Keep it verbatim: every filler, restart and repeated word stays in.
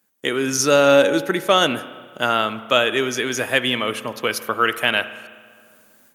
It was, uh, it was pretty fun, um, but it was it was a heavy emotional twist for her to kinda